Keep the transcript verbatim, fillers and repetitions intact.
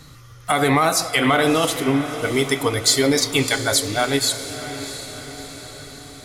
Además, el Mare Nostrum permite conexiones internacionales.